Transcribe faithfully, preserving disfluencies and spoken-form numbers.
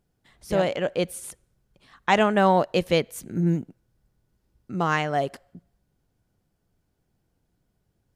So yeah. it, it's, I don't know if it's m- my like